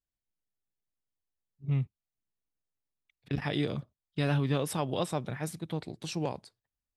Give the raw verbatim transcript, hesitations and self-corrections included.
مم. في الحقيقة. يا لهوي، ده أصعب وأصعب، ده أنا حاسس إن كنتوا هتلطشوا بعض.